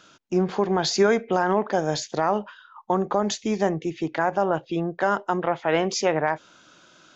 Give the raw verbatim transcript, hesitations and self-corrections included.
Informació i plànol cadastral on consti identificada la finca amb referència gràfica.